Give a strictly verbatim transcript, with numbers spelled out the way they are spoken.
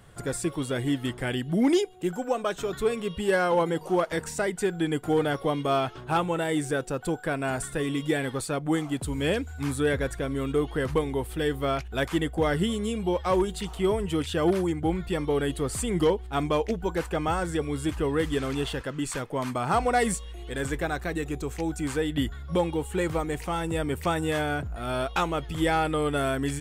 Katika siku za hivi karibuni, kikubwa ambacho watu wengi pia wamekuwa excited ni kuona kwamba Harmonize atatoka na style gani, kwa sababu wengi tumemzoea katika miondoko ya Bongo Flava, lakini kwa hii nyimbo au hichi kionjo cha huu wimbo mpya ambao unaitwa Single, ambao upo katika maazi ya muziki wa reggae, inaonyesha kabisa kwamba Harmonize inawezekana kaja kitofauti zaidi. Bongo Flava amefanya amefanya uh, ama piano na